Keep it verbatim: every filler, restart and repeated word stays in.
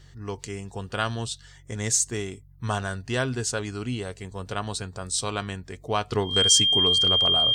lo que encontramos en este manantial de sabiduría que encontramos en tan solamente cuatro versículos de la palabra.